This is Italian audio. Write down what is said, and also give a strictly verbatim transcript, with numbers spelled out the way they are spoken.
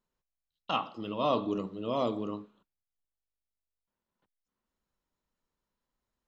Ah, me lo auguro, me lo auguro.